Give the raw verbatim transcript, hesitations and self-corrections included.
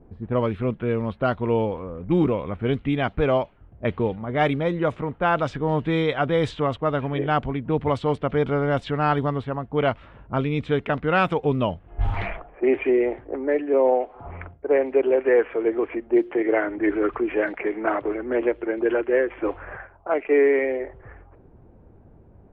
si trova di fronte a un ostacolo eh, duro, la Fiorentina, però ecco, magari meglio affrontarla secondo te adesso la squadra come il Napoli dopo la sosta per le nazionali, quando siamo ancora all'inizio del campionato, o no? Sì, sì, è meglio prenderle adesso le cosiddette grandi, per cui c'è anche il Napoli, è meglio prenderle adesso, anche